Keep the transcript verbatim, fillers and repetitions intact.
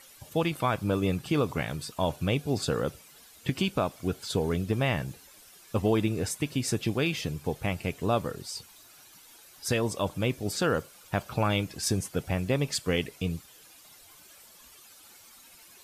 forty-five million kilograms of maple syrup to keep up with soaring demand, avoiding a sticky situation for pancake lovers. Sales of maple syrup have climbed since the pandemic spread in